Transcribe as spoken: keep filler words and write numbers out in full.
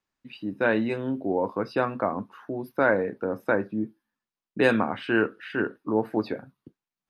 匹在英国和香港出赛的赛驹，练马师是罗富全。